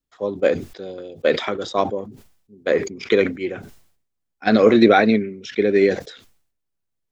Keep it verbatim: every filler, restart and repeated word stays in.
الأطفال بقت بقت حاجة صعبة، بقت مشكلة كبيرة. أنا already باعاني من المشكلة ديّة.